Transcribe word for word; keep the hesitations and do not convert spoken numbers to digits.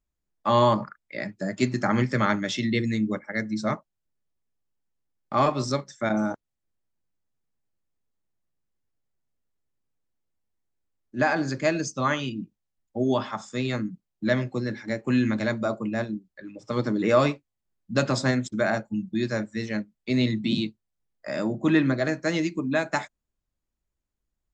اه يعني انت اكيد اتعاملت مع الماشين ليرنينج والحاجات دي صح؟ اه بالظبط ف لا الذكاء الاصطناعي هو حرفيا لامن كل الحاجات، كل المجالات بقى كلها المرتبطه بالاي اي. داتا ساينس بقى، كمبيوتر فيجن، ان ال بي، وكل المجالات التانيه دي كلها تحت.